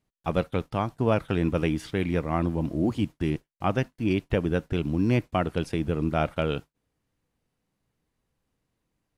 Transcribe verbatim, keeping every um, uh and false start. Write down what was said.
அவர்கள் தாக்குவார்கள் என்பதை இஸ்ரேலிய இராணுவம் ஊகித்து அதற்கு ஏற்ற விதத்தில் முன்னேற்பாடுகள் செய்திருந்தார்கள்.